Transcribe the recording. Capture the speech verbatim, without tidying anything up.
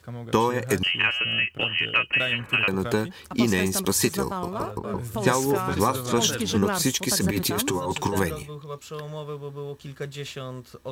Той е едната и неин спасител, цяло властващ над всички събития в това откровение.